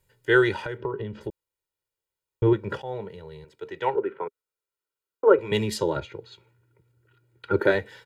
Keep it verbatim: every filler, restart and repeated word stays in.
very hyper-influential. We can call them aliens, but they don't really function. They're like mini celestials. Okay,